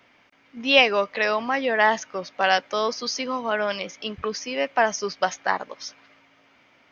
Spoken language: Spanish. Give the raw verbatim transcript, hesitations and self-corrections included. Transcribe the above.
Diego creó mayorazgos para todos sus hijos varones, inclusive para sus bastardos.